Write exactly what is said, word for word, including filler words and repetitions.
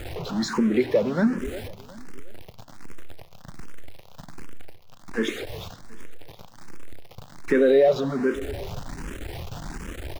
اتوبيس كومبليت تقريبا. قشطة كده ليه اظن بيت